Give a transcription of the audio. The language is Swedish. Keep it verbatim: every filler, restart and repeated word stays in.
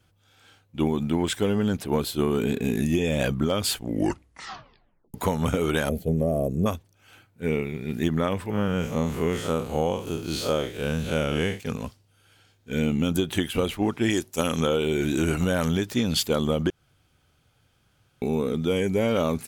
Då, då ska det väl inte vara så jävla svårt att komma överens om något annat. Uh, ibland får man uh, ha kärleken. Uh, men det tycks vara svårt att hitta den där uh, vänligt inställda bilden. Och det är där allt